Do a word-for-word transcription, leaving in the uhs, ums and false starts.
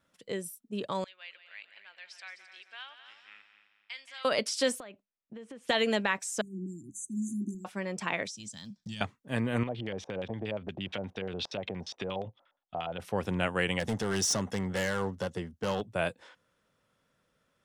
is the only way to bring another star to Depot. And so it's just like, this is setting them back so much for an entire season. Yeah. And and like you guys said, I think they have the defense there. They're second still. Uh, they're fourth in net rating. I think there is something there that they've built that